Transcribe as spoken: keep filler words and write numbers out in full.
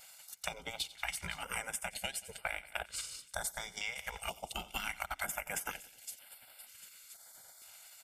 Dann wir sprechen über eines der größten Projekte, das wir je im Europapark, oder besser gesagt